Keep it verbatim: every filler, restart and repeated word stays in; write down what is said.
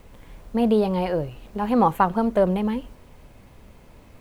ไม่ดียังไงเอ่ยเล่าให้หมอฟังเพิ่มเติมได้ไหม